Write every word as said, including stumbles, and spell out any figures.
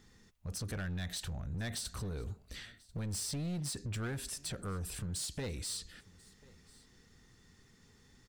Let's look at our next one. Next clue. When seeds drift to Earth from space,